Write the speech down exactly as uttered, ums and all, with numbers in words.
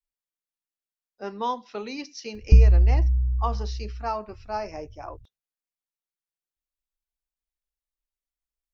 In man ferliest syn eare net as er syn frou de frijheid jout.